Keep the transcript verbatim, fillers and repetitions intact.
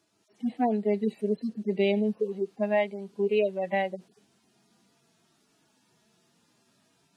އެހާން ދެގެ ފުރުސަތުގެ ބޭނުންކުރި ހުއްޓަވައިގެން ކުރިއަށް ވަޑައިގަތީ